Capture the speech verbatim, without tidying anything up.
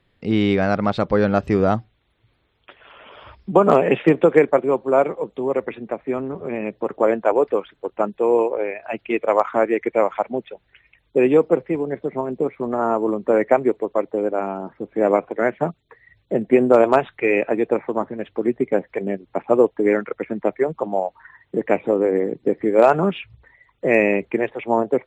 y ganar más apoyo en la ciudad? Bueno, es cierto que el Partido Popular obtuvo representación eh, por cuarenta votos y, por tanto, eh, hay que trabajar y hay que trabajar mucho. Pero yo percibo en estos momentos una voluntad de cambio por parte de la sociedad barcelonesa. Entiendo, además, que hay otras formaciones políticas que en el pasado obtuvieron representación, como el caso de, de Ciudadanos, eh, que en estos momentos